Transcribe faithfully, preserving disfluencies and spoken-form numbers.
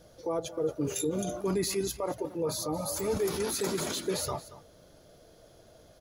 adequados para o consumo, fornecidos para a população sem o devido serviço dispensal.